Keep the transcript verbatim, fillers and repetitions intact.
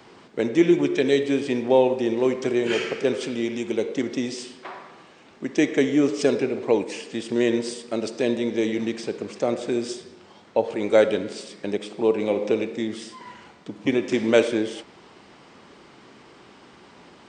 When dealing with teenagers involved in loitering or potentially illegal activities, we take a youth-centered approach. This means understanding their unique circumstances, offering guidance, and exploring alternatives to punitive measures